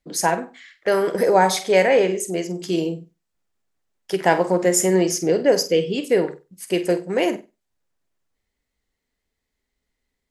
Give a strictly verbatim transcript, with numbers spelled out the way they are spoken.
sabe? Então, eu acho que era eles mesmo que que estava acontecendo isso. Meu Deus, terrível. Fiquei foi com medo.